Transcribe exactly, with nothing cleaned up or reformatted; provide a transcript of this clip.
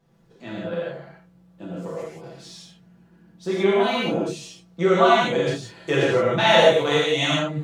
in there in the first place. See, your language, your language is grammatically in